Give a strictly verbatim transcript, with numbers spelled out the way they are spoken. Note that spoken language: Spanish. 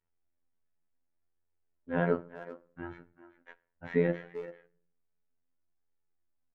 Claro, claro. Así es.